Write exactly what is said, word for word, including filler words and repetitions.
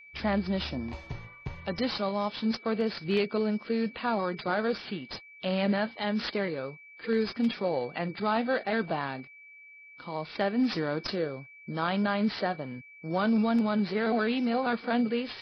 Transmission. Additional options for this vehicle include power driver seat, A M F M stereo, cruise control and driver airbag. Call seven zero two, nine nine seven, one one one zero or email our friendly